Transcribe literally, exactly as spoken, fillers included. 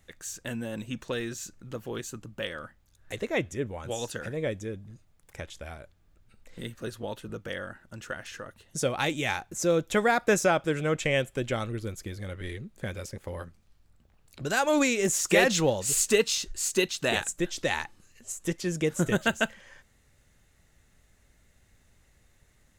and then he plays the voice of the bear. I think I did once. Walter. I think I did catch that. Yeah, he plays Walter the bear on Trash Truck. So I yeah. So to wrap this up, there's no chance that John Krasinski is going to be Fantastic Four. But that movie is scheduled. Stitch, stitch, stitch that. Yeah, stitch that. Stitches get stitches.